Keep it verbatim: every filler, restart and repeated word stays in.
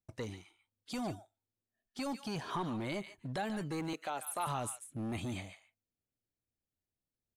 करते हैं। क्यों? क्योंकि हम में दंड देने का साहस नहीं है।